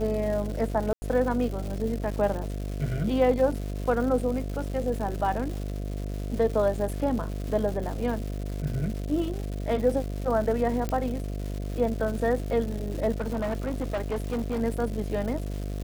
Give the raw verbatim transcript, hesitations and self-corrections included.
eh, están los tres amigos, no sé si te acuerdas, uh-huh. y ellos fueron los únicos que se salvaron de todo ese esquema, de los del avión, uh-huh. y ellos se van de viaje a París, y entonces el, el personaje principal, que es quien tiene estas visiones,